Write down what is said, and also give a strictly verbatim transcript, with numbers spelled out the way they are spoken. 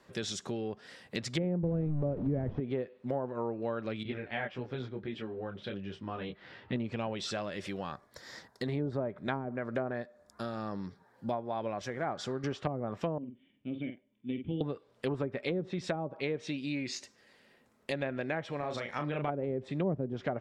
This is cool. It's gambling, but you actually get more of a reward. Like, you get an actual physical piece of reward instead of just money, and you can always sell it if you want. And he was like, nah, I've never done it, um, blah, blah, but I'll check it out. So we're just talking on the phone. I was like, they pulled the, it was like the A F C South, A F C East, and then the next one I was like, I'm going to buy the A F C North. I just got to